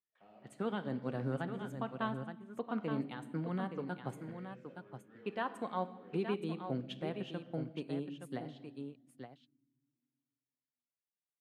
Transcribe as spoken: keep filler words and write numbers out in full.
Als Hörerin oder Hörer dieses Podcasts bekommt ihr den ersten Monat sogar kostenlos. Geht dazu auf w w w punkt schwäbische punkt de slash